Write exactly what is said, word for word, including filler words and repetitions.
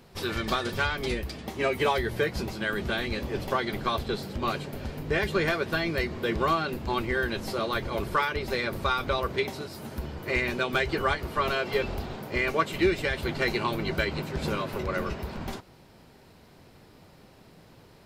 And by the time you, you know, get all your fixings and everything, it, it's probably going to cost just as much. They actually have a thing they, they run on here, and it's uh, like on Fridays they have five dollar pizzas, and they'll make it right in front of you. And what you do is you actually take it home and you bake it yourself or whatever.